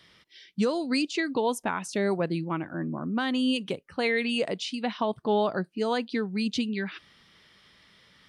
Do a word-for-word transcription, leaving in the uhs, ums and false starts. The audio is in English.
You'll reach your goals faster, whether you want to earn more money, get clarity, achieve a health goal, or feel like you're reaching your